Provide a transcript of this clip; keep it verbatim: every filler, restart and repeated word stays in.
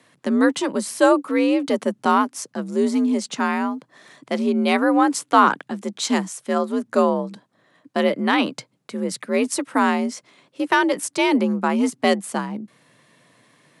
The merchant was so grieved at the thoughts of losing his child that he never once thought of the chest filled with gold. But at night, to his great surprise, he found it standing by his bedside.